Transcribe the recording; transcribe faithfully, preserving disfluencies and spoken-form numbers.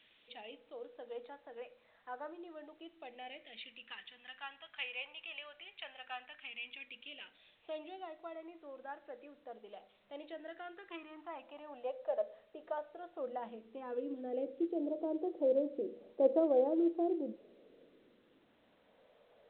चाळीस चोर सगळेच्या सगळे आगामी निवडणुकीत पडणार आहेत अशी टीका चंद्रकांत खैरेंनी केली होती. चंद्रकांत खैरेंच्या टीकेला संजय गायकवाड यांनी जोरदार प्रत्युत्तर दिलंय. त्यांनी चंद्रकांत खैरेंचा एकेरी उल्लेख करत टीकास्त्र सोडलं आहे. ते यावेळी म्हणाले की चंद्रकांत खैरेंची त्याच्या वयानुसार